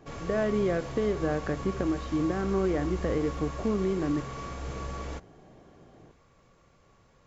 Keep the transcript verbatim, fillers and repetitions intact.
medali ya fedha katika mashindano ya mita elfu kumi na